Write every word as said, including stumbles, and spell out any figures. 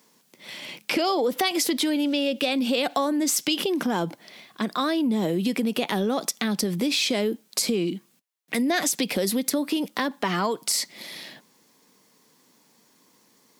Cool. Well, thanks for joining me again here on the Speaking Club. And I know you're going to get a lot out of this show too. And that's because we're talking about